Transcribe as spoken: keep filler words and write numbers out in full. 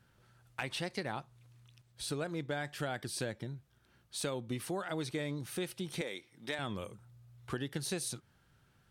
I checked it out. So let me backtrack a second. So before I was getting fifty K download, pretty consistent.